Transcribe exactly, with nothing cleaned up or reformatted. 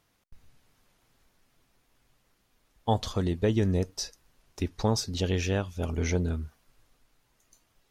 Entre les baïonnettes, des poings se dirigèrent vers le jeune homme.